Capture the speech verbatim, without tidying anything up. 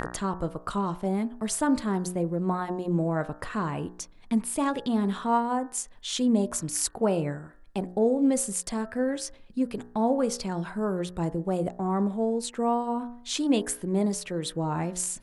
the top of a coffin, or sometimes they remind me more of a kite. And Sally Ann Hod's, she makes them square. And old Missus Tucker's, you can always tell hers by the way the armholes draw. She makes the minister's wife's.